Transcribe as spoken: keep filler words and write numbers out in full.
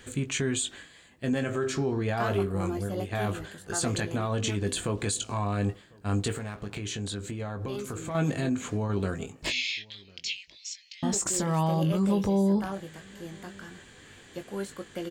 features, and then a virtual reality room where we have some technology that's focused on um, different applications of V R, both for fun and for learning. Desks are all movable.